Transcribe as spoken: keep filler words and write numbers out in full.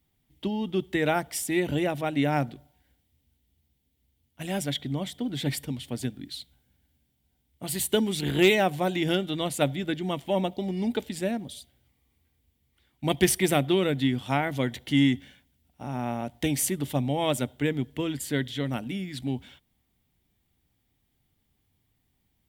Tudo terá que ser reavaliado. Aliás, acho que nós todos já estamos fazendo isso. Nós estamos reavaliando nossa vida de uma forma como nunca fizemos. Uma pesquisadora de Harvard que ah, tem sido famosa, prêmio Pulitzer de jornalismo,